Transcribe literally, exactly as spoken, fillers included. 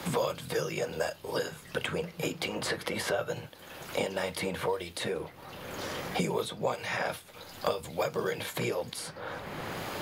vaudevillian that lived between eighteen sixty-seven and nineteen forty-two. He was one half of Weber and Fields'